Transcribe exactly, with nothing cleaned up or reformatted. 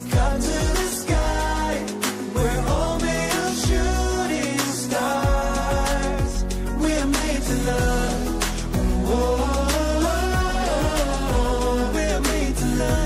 Cut to the sky, we're all made of shooting stars. We're made to love. Whoa.